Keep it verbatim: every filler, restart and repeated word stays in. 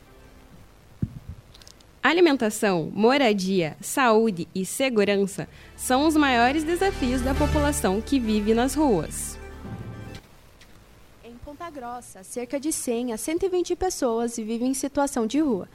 Alimentação, moradia, saúde e segurança são os maiores desafios da população que vive nas ruas. Em Ponta Grossa, cerca de cem a cento e vinte pessoas vivem em situação de rua.